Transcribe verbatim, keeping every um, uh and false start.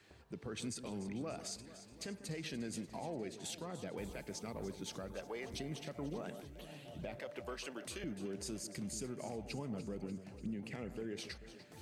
the person's own lust. Temptation isn't always described that way. In fact, it's not always described that way in James chapter one. Back up to verse number two, where it says, consider it all joy, my brethren, when you encounter various trials.